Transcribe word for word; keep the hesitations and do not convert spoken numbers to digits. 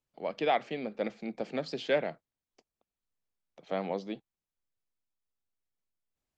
واكيد عارفين، ما انت في انت في نفس الشارع. انت فاهم قصدي؟